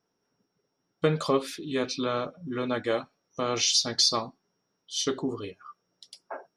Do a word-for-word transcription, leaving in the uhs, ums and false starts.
Pencroff y attela l'onagga, page cinq cents, se couvrirent.